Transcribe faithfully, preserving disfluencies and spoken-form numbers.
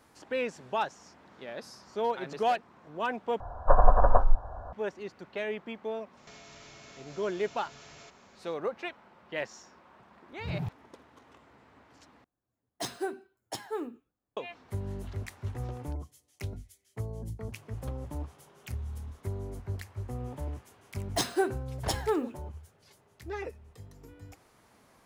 space bus. Yes. So it's got one purpose is to carry people and go lepak. So road trip? Yes. Yeah. Oh.